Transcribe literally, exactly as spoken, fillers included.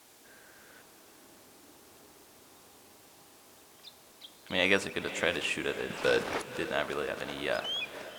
I mean, I guess I could have tried to shoot at it, but did not really have any uh,